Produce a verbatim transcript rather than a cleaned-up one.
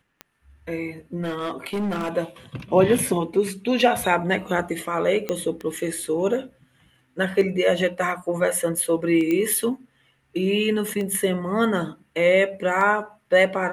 Não, que nada. Olha só, tu, tu já sabe, né, que eu já te falei que eu sou professora. Naquele dia a gente estava conversando sobre isso. E no fim de semana é para preparar